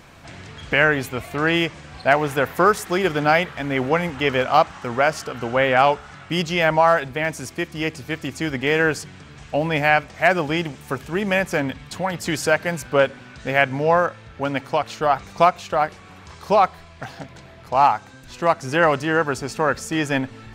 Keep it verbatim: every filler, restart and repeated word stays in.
Buries the three. That was their first lead of the night, and they wouldn't give it up the rest of the way out. B G M R advances fifty-eight to fifty-two. The Gators only have had the lead for three minutes and twenty-two seconds, but they had more when the clock struck clock struck clock clock struck zero. Deer River's historic season.